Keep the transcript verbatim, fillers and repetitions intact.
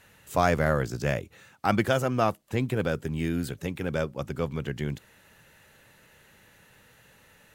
five hours a day. And because I'm not thinking about the news or thinking about what the government are doing